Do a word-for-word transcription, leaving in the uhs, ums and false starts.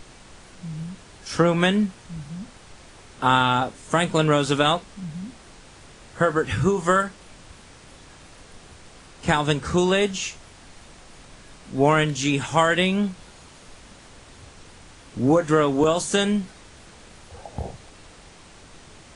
mm-hmm. Truman, mm-hmm. uh, Franklin Roosevelt, mm-hmm. Herbert Hoover, Calvin Coolidge, Warren G. Harding, Woodrow Wilson,